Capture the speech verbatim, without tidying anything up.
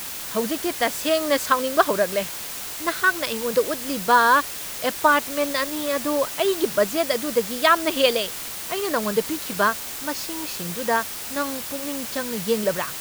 ꯍꯧꯖꯤꯛꯇꯤ ꯇꯁꯦꯡꯅ ꯁꯥꯎꯅꯤꯡꯕ ꯍꯧꯔꯛꯂꯦ꯫ ꯅꯍꯥꯛꯅ ꯑꯩꯉꯣꯟꯗ ꯎꯠꯂꯤꯕ ꯑꯦꯄꯥꯔꯠꯃꯦꯟꯠ ꯑꯅꯤ ꯑꯗꯨ ꯑꯩꯒꯤ ꯕꯖꯦꯠ ꯑꯗꯨꯗꯒꯤ ꯌꯥꯝꯅ ꯍꯦꯜꯂꯦ꯫ ꯑꯩꯅ ꯅꯉꯣꯟꯗ ꯄꯤꯈꯤꯕ ꯃꯁꯤꯡꯁꯤꯡꯗꯨꯗ ꯅꯪ ꯄꯨꯛꯅꯤꯡ ꯆꯪꯅ ꯌꯦꯡꯂꯕ꯭ꯔꯥ?